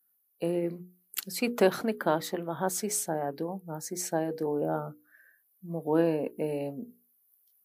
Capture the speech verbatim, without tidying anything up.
איזושהי טכניקה של מהסי סיידו, מהסי סיידו היה מורה